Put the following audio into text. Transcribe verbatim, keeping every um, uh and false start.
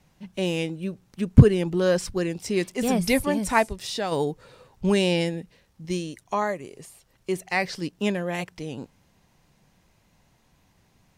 and you you put in blood, sweat, and tears. It's yes, a different yes. type of show when the artist is actually interacting